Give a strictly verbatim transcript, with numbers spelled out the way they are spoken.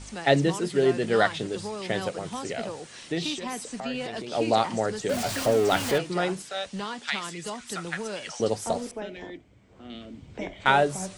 And this is really the direction this transit wants to go. This shifts our thinking a lot more to a collective mindset. Nighttime is often the worst. A little self-centered. Um, it has